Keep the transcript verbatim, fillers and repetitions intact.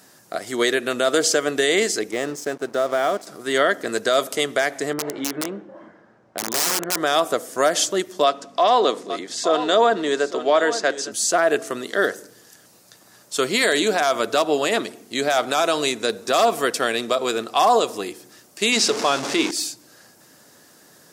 Uh, he waited another seven days, again sent the dove out of the ark, and the dove came back to him in the evening, and lo, in her mouth a freshly plucked olive leaf. So Noah knew that the waters had subsided from the earth. So here you have a double whammy. You have not only the dove returning, but with an olive leaf, piece upon piece.